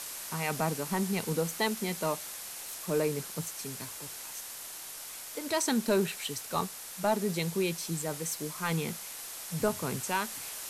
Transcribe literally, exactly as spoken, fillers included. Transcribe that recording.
a ja bardzo chętnie udostępnię to w kolejnych odcinkach podcastu. Tymczasem to już wszystko. Bardzo dziękuję Ci za wysłuchanie do końca